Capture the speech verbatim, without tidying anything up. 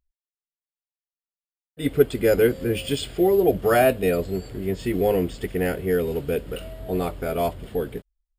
Put together. There's just four little brad nails, and you can see one of them sticking out here a little bit, but I'll knock that off before it gets